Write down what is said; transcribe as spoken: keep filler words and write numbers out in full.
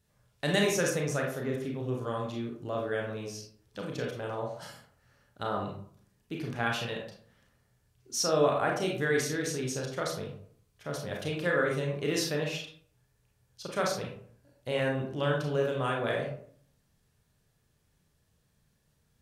And then he says things like, forgive people who have wronged you, love your enemies, don't be judgmental, um, be compassionate. So I take very seriously, he says, trust me, trust me. I've taken care of everything. It is finished. So trust me and learn to live in my way.